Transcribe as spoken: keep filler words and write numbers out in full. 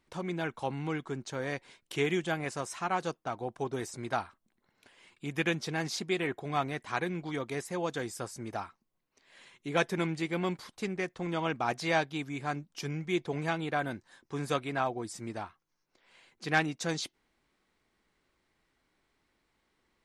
터미널 건물 근처의 계류장에서 사라졌다고 보도했습니다. 이들은 지난 십일일 공항의 다른 구역에 세워져 있었습니다. 이 같은 움직임은 푸틴 대통령을 맞이하기 위한 준비 동향이라는 분석이 나오고 있습니다. 지난 이천십